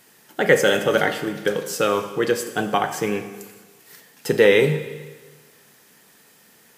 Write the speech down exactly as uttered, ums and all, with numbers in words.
like I said, until they're actually built. So we're just unboxing today.